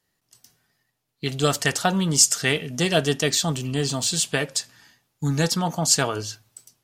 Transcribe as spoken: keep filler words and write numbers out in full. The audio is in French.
Ils doivent être administrés dès la détection d'une lésion suspecte ou nettement cancéreuse.